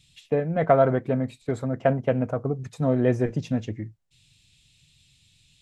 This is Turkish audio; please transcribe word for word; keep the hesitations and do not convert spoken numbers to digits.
İşte ne kadar beklemek istiyorsan o kendi kendine takılıp bütün o lezzeti içine çekiyor.